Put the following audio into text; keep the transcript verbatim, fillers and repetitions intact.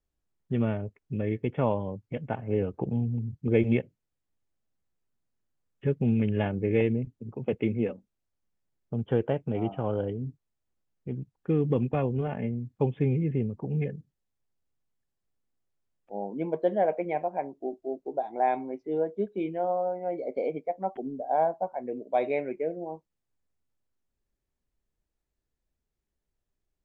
Nhưng mà mấy cái trò hiện tại bây giờ cũng gây nghiện. Trước mình làm về game ấy mình cũng phải tìm hiểu, xong chơi test mấy cái Ờ, trò đấy. Mình cứ bấm qua bấm lại không suy nghĩ gì mà cũng nghiện. ồ, nhưng mà tính ra là cái nhà phát hành của của của bạn làm ngày xưa trước khi nó, nó giải thể thì chắc nó cũng đã phát hành được một vài game rồi chứ đúng không?